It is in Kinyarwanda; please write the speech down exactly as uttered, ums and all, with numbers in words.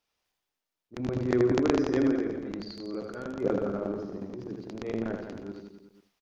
ni mu gihe buri wese yemerewe kuyisura kandi agahabwa serivisi akeneye nta kiguzi.